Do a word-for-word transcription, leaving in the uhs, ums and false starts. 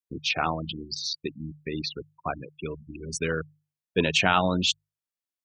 the challenges that you face with Climate Field View? Has there been a challenge